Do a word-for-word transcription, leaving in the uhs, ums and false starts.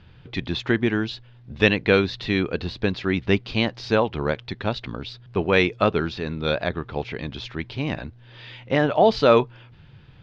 to distributors, then it goes to a dispensary. They can't sell direct to customers the way others in the agriculture industry can. And also,